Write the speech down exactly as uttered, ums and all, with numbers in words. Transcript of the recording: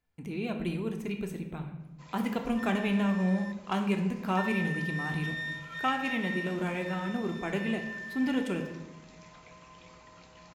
தேவி அப்படியே ஒரு சிரிப்பு சிரிப்பாங்க. அதுக்கப்புறம் கனவு என்ன ஆகும், அங்கேருந்து காவிரி நதிக்கு மாறிடும். காவிரி நதியில் ஒரு அழகான ஒரு படகுல சுந்தர சோழர்